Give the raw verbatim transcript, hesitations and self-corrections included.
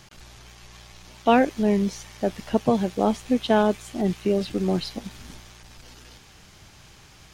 Bart learns that the couple have lost their jobs and feels remorseful.